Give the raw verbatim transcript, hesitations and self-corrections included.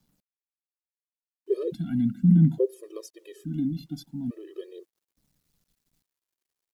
Behalte einen kühlen Kopf und lass die Gefühle nicht das Kommando übernehmen.